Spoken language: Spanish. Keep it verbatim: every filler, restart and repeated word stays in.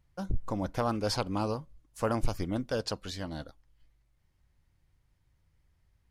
Como estaban desarmados, fueron fácilmente hechos prisioneros.